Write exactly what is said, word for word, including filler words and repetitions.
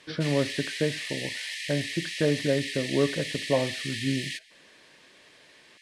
Operation was successful, and six days later work at the plant resumed.